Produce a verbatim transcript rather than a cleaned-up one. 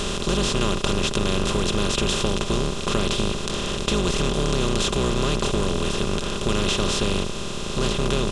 "Let us not punish the man for his master's fault, Will," cried he. "Deal with him only on the score of my quarrel with him, when I shall say, 'Let him go.'"